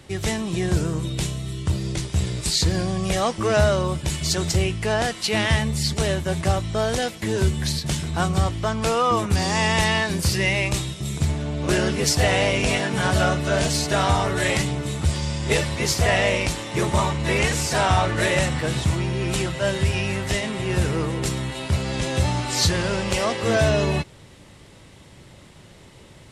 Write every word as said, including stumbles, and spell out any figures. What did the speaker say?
Given you, soon you'll grow, so take a chance with a couple of kooks hung up on romancing. Will you stay in a lover's story? If you stay, you won't be sorry, 'cause we believe in you. Soon you'll grow.